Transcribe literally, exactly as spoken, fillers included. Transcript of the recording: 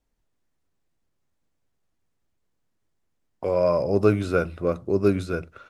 Aa, o da güzel. Bak o da güzel.